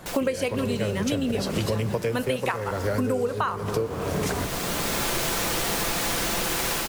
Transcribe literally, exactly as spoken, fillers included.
คุณไปเช็คดูดีๆนะไม่มีเมียมันตีกลับคุณดูหรือเปล่า